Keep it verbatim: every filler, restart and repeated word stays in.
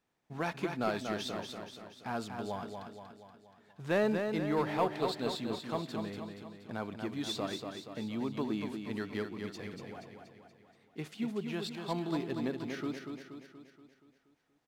Recognize yourself as blind. Then, in your helplessness, you would come to me, and I would give you sight, and you would believe, and your guilt would be taken away. If you would just humbly admit the truth,